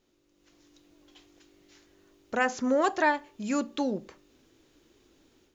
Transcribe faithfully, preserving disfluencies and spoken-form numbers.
просмотра ютуб